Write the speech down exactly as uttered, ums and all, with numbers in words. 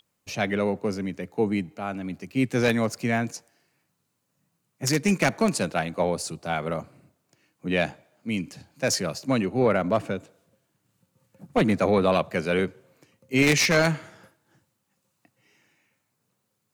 okozni, mint egy Covid, pláne mint egy kétezer-nyolc kilenc. Ezért inkább koncentráljunk a hosszú távra, ugye, mint teszi azt mondjuk Warren Buffett, vagy mint a Hold alapkezelő. És